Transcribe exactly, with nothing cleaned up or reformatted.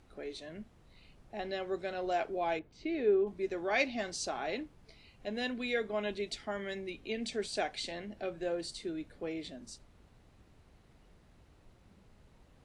equation. And then we're going to let y two be the right-hand side. And then we are going to determine the intersection of those two equations.